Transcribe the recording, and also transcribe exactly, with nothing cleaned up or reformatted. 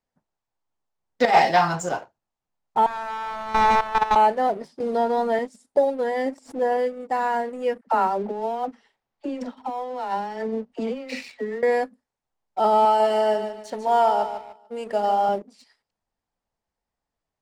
对，两个字。啊，那那东伦东伦斯、意大利、法国、立陶宛、比利时，呃，什么那个